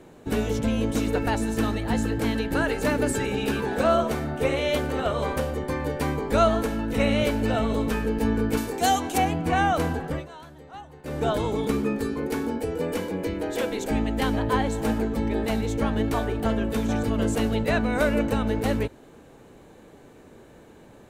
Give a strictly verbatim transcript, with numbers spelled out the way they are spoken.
Luge team, she's the fastest on the ice that anybody's ever seen. Go, Kate, go. Go, Kate, go. Go, Kate, go. Bring on oh, gold. She'll be screaming down the ice with her ukulele strumming. All the other losers gonna say we never heard her coming. Every